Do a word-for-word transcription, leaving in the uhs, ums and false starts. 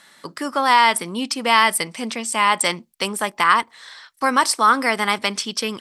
Google ads and YouTube ads and Pinterest ads and things like that for much longer than I've been teaching